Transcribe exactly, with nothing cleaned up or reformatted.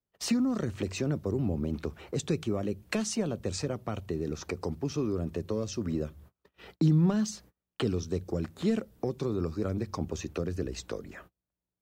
Si uno reflexiona por un momento, esto equivale casi a la tercera parte de los que compuso durante toda su vida, y más que los de cualquier otro de los grandes compositores de la historia.